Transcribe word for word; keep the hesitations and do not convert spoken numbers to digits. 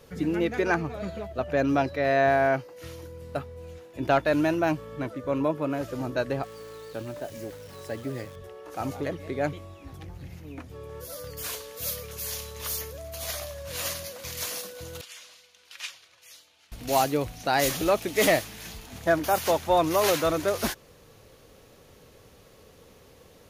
Sini pin lah lapen bang ke toh entertainment bang nang pipon bom pon nang teman tak deh teman tak juk saju he kam klem pikan buah jo sai blok ke hem kar pok pon lo lo don tu